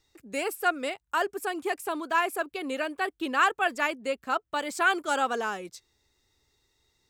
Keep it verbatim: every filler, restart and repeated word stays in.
देशसभमे अल्पसङ्ख्यक समुदाय सबकेँ निरन्तर किनार पर जाइत देखब परेशान करयवला अछि।